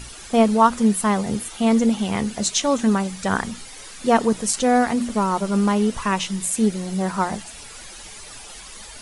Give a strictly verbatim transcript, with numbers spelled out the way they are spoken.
They had walked in silence, hand in hand, as children might have done, yet with the stir and throb of a mighty passion seething in their hearts.